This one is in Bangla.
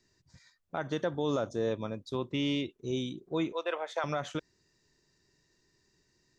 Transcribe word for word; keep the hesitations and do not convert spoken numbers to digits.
আর যেটা বললা যে মানে যদি এই ওই ওদের ভাষায় আমরা আসলে